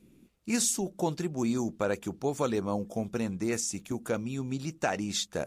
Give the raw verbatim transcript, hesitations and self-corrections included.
Isso contribuiu para que o povo alemão compreendesse que o caminho militarista